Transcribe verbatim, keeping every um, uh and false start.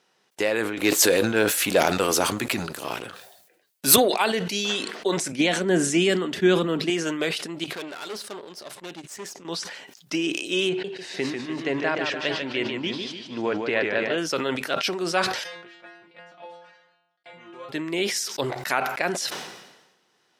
Daredevil geht zu Ende, viele andere Sachen beginnen gerade. So, alle, die uns gerne sehen und hören und lesen möchten, die können alles von uns auf nerdizismus punkt de finden, denn da besprechen wir nicht nur Daredevil, sondern wie gerade schon gesagt, demnächst und gerade ganz